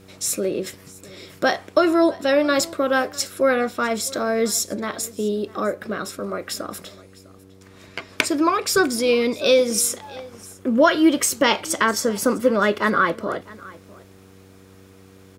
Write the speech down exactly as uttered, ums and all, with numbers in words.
sleeve. But overall, very nice product, four out of five stars, and that's the Arc mouse from Microsoft. So the Microsoft Zune is what you'd expect out of something like an iPod.